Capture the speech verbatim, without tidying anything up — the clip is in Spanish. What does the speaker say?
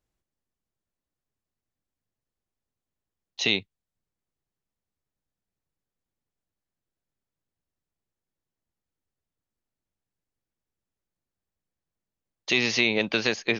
Sí, sí, sí, sí. Entonces, es-